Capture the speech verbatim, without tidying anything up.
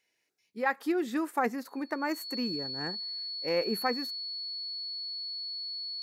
E aqui o Gil faz isso com muita maestria, né, eh, e faz isso